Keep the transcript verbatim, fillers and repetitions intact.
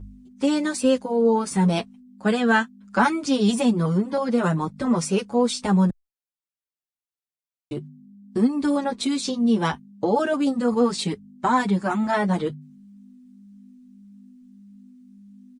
一定の成功を収め、これはガンジー以前の運動では最も成功したもの。運動の中心には、オーロビンド・ゴーシュ、バール・ガンガーナル。